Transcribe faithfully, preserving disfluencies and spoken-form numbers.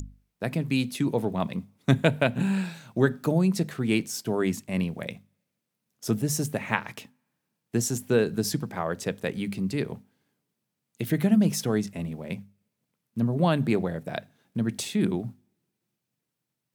That can be too overwhelming. We're going to create stories anyway. So this is the hack. This is the, the superpower tip that you can do. If you're going to make stories anyway, number one, be aware of that. Number two,